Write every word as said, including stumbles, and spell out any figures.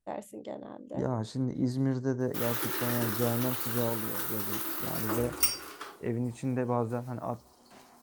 dersin genelde? Ya şimdi İzmir'de de gerçekten yani cehennem sıcağı oluyor yazın. Yani ve evin içinde bazen hani at,